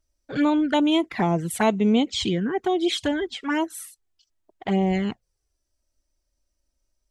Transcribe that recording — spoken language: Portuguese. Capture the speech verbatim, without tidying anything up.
Não da minha casa, sabe? Minha tia. Não é tão distante, mas é,